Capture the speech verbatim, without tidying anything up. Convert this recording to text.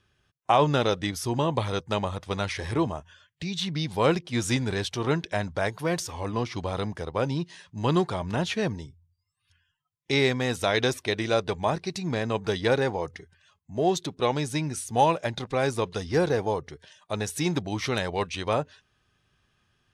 આવનારા દિવસોમાં ભારતના મહત્વના શહેરોમાં TGB world cuisine restaurant and બેન્ક્વેટ્સ હોલનો શુભારંભ કરવાની મનોકામના છે એમની. AMA Zydus Cadila the marketing man of the year award, most promising small enterprise of the year award અને સિંધ ભૂષણ એવોર્ડ જેવા